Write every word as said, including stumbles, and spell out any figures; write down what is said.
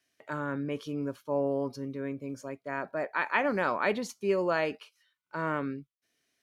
um, making the folds and doing things like that. But I, I don't know. I just feel like, um,